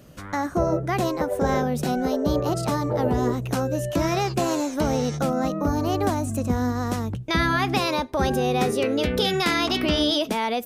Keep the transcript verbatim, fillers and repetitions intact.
A whole garden of flowers and my name etched on a rock. All this could have been avoided, all I wanted was to talk. Now I've been appointed as your new king, I decree that it's